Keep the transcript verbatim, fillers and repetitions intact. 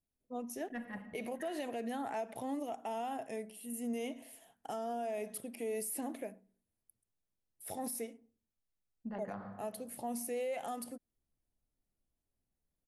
mentir. Et pourtant, j'aimerais bien apprendre à euh, cuisiner un euh, truc euh, simple, français. Voilà. D'accord. Un truc français, un truc